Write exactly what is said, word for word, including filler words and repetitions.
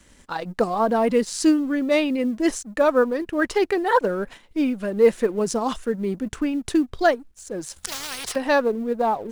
I God I'd as soon remain in this government or take another, even if it was offered me between two plates, as fly to heaven without